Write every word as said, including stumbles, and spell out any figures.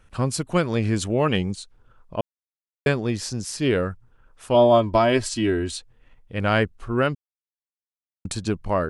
Consequently, his warnings, evidently sincere, fall on biased ears, and I peremptorily to depart.